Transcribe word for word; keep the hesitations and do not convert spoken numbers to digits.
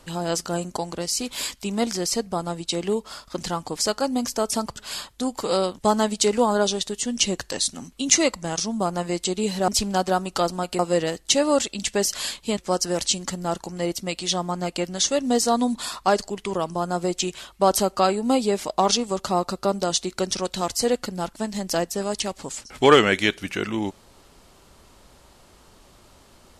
Հայազգային կոնգրեսի դիմել ձեզ հետ բանավիճելու խնդրանքով, սակայն մենք ստացանք դուք բանավիճելու անհրաժեշտություն չեք տեսնում։ Ինչու եք մերժում բանավեճերի հիմնադրամի կազմակերպվերը, չէ՞ որ ինչպես հետված վերջին քննարկումներից մեկի ժամանակ էր նշվել, մեզանում այդ կուլտուրան բանավեճի բացակայում է եւ արժի, որ քաղաքական դաշտի կնճռոտ հարցերը քննարկվեն հենց այդ ձևաչափով։ Որևէ մեկի հետ վիճելու